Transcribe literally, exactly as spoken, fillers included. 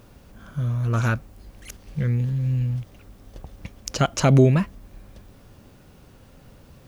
อ๋อเหรอครับอืมชาชาบูไหม